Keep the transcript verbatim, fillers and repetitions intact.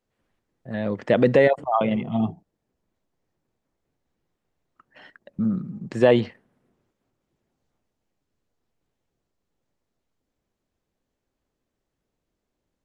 آه وبتاع بدي يرفعه يعني اه. م- زي.